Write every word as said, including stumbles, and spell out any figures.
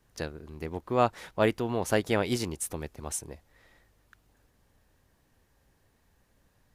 ちゃうんで、僕は割ともう最近は維持に努めてますね。